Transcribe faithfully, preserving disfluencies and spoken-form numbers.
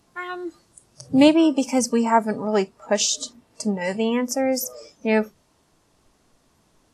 Um, maybe because we haven't really pushed to know the answers. You know,